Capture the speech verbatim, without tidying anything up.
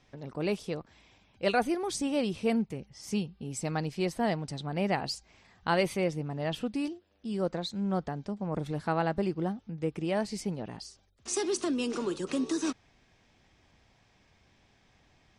en el colegio. El racismo sigue vigente, sí, y se manifiesta de muchas maneras, a veces de manera sutil y otras no tanto, como reflejaba la película de Criadas y Señoras. Sabes tan bien como yo que en todo...